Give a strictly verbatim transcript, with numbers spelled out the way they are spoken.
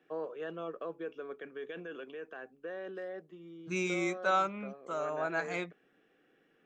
اه يا نهار ابيض لما كان بيغني الاغنيه بتاعت بلدي دي طنطا طنطا وانا وانا احب. احب.